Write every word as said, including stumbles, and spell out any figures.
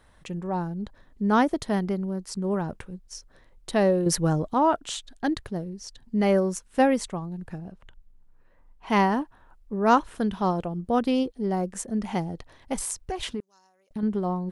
and round, neither turned inwards nor outwards, toes well arched and closed, nails very strong and curved. Hair rough and hard on body, legs and head, especially wiry and long